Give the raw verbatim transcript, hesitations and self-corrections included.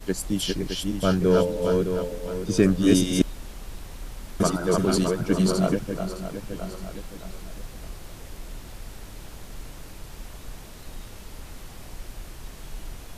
Prestige, prestige quando, quando ti senti così giudizio.